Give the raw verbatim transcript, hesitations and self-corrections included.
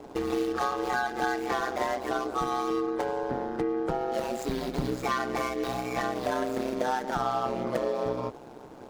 光耀多少的中国，也是地上的面容有许多痛苦。